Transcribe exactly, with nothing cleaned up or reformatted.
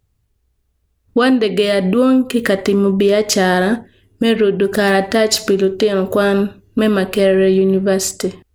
Wandegeya dwong tye ka timo biacara me rudo karatac pi lutino kwan me Makerere University.